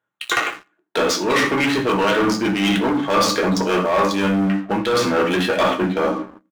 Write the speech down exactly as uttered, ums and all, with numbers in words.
Das ursprüngliche Verbreitungsgebiet umfasst ganz Eurasien und das nördliche Afrika.